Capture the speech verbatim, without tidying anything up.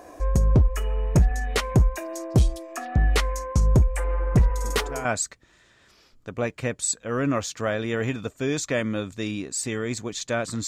Task. The Black Caps are in Australia ahead of the first game of the series, which starts in